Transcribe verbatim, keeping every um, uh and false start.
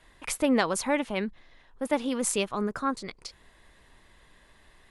The next thing that was heard of him was that he was safe on the continent.